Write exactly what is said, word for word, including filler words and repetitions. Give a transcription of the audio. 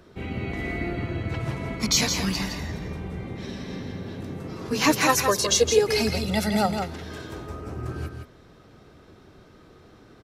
A checkpoint. We have passports, it should be okay, but you never know.